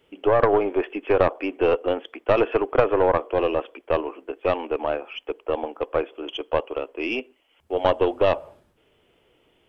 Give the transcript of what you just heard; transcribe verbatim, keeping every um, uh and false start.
doar o investiție rapidă în spitale. Se lucrează la ora actuală la Spitalul Județean, unde mai așteptăm încă paisprezece paturi A T I. Vom adăuga